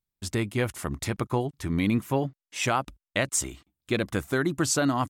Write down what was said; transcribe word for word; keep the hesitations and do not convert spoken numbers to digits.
Day gift from typical to meaningful? Shop Etsy. Get up to thirty percent off